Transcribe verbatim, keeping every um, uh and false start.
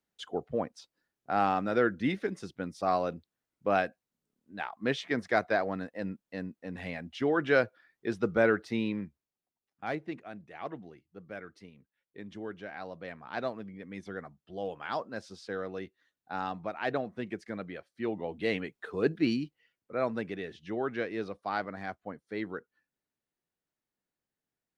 score points. Um, now their defense has been solid, but now Michigan's got that one in, in, in hand. Georgia is the better team. I think undoubtedly the better team in Georgia, Alabama. I don't think that means they're going to blow them out necessarily. Um, but I don't think it's going to be a field goal game. It could be, but I don't think it is. Georgia is a five and a half point favorite.